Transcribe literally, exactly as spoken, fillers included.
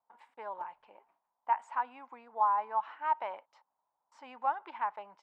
feel like it. That's how you rewire your habit. So you won't be having to